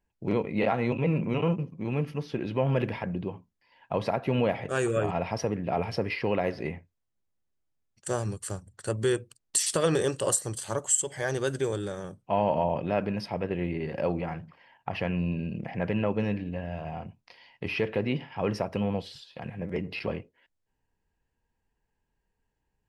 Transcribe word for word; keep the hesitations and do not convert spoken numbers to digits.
ويعني يومين يومين يومين في نص الاسبوع هم اللي بيحددوها، او ساعات يوم واحد ايوه ايوه، على حسب ال- على حسب الشغل عايز ايه. فاهمك فاهمك. طب بتشتغل من امتى اصلا؟ بتتحركوا الصبح يعني بدري ولا؟ اه اه لا، بنصحى بدري قوي يعني، عشان احنا بينا وبين ال- الشركة دي حوالي ساعتين ونص، يعني احنا بعيد شوية.